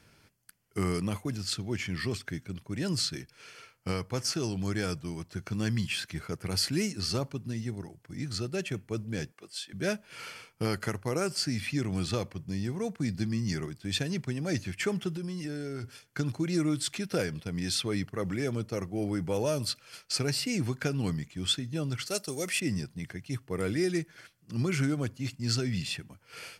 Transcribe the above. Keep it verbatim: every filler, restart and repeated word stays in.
находится в очень жесткой конкуренции по целому ряду вот экономических отраслей Западной Европы. Их задача подмять под себя корпорации, фирмы Западной Европы и доминировать. То есть они, понимаете, в чем-то домини... конкурируют с Китаем. Там есть свои проблемы, торговый баланс. С Россией в экономике у Соединенных Штатов вообще нет никаких параллелей. Мы живем от них независимо.